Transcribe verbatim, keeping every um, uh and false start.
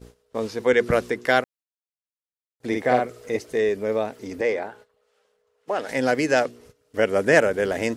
donde se puede practicar, aplicar esta nueva idea, bueno, en la vida verdadera de la gente.